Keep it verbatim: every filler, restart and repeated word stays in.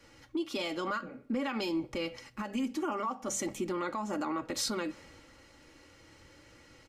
Mi chiedo, ma veramente, addirittura una volta ho sentito una cosa da una persona